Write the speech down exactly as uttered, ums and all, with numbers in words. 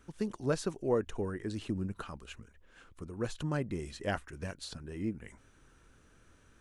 will think less of oratory as a human accomplishment for the rest of my days after that Sunday evening.